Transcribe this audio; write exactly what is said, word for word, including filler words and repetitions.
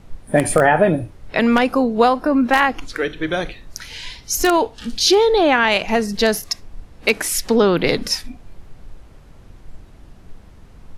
Thanks for having me. And Michael, welcome back. It's great to be back. So, Gen A I has just exploded.